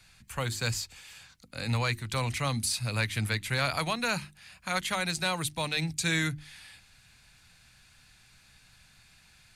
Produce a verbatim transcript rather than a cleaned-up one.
process in the wake of Donald Trump's election victory. I, I wonder how China's now responding to